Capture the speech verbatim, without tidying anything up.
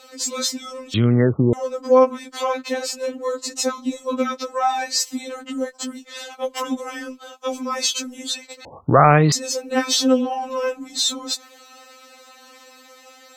Junior here. On the Broadway Podcast Network to tell you about the Rise Theater Directory, a program of Maestro Music. Rise is a national online resource